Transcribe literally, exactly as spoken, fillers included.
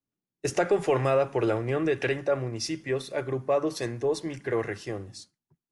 Está conformada por la unión de treinta municipios agrupados en dos microrregiones.